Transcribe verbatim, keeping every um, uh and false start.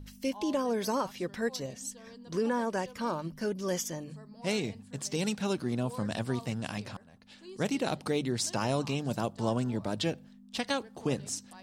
fifty dollars off your purchase. Blue Nile dot com, code LISTEN. Hey, it's Danny Pellegrino from Everything Iconic. Ready to upgrade your style game without blowing your budget? Check out Quince.